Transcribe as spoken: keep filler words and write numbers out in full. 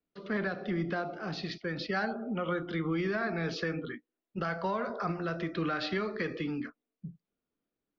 fer activitat assistencial no retribuïda en el centre, d'acord amb la titulació que tinga.